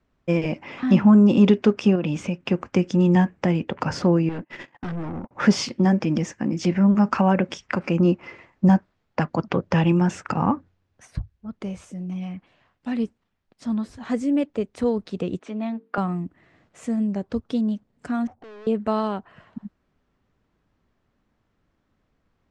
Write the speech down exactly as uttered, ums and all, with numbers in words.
で、日はい。本にいる時より積極的になったりとか、そういう、あの、不し、なんていうんですかね、自分が変わるきっかけになったことってありますか？そうですね。やっぱり、その、初めて長期でいちねんかん住んだ時に関して言えば、